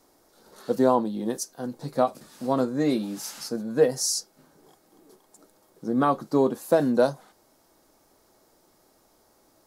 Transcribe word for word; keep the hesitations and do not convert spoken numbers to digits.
of the armour units and pick up one of these. So this is a Malcador Defender